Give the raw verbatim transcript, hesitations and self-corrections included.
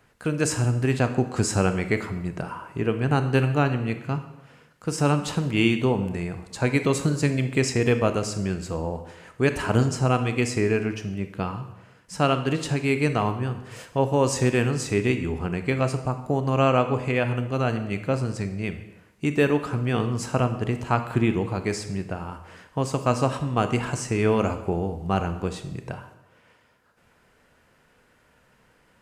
그런데 사람들이 자꾸 그 사람에게 갑니다. 이러면 안 되는 거 아닙니까? 그 사람 참 예의도 없네요. 자기도 선생님께 세례 받았으면서 왜 다른 사람에게 세례를 줍니까? 사람들이 자기에게 나오면 어허 세례는 세례 요한에게 가서 받고 오너라 라고 해야 하는 것 아닙니까 선생님? 이대로 가면 사람들이 다 그리로 가겠습니다. 어서 가서 한마디 하세요 라고 말한 것입니다.